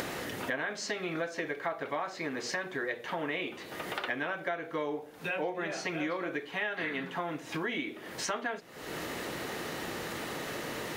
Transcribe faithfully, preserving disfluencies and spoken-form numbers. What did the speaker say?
and I'm singing, let's say, the Katavasi in the center at tone eight, and then I've got to go that, over yeah, and sing the Ode of the Canon in tone three. Sometimes